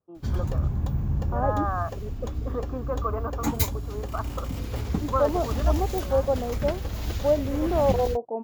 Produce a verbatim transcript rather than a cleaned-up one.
Ahora, los skincare coreanos son como mucho bien pasos. ¿Y cómo, cómo te fue con eso? ¿Fue lindo o